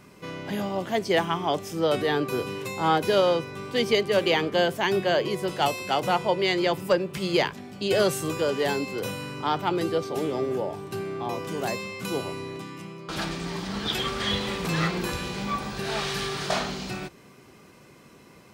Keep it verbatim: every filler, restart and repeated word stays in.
哎呦，看起来好好吃哦，这样子啊、呃，就最先就两个、三个，一直搞搞到后面要分批呀、啊，一二十个这样子啊，他们就怂恿我哦出来做。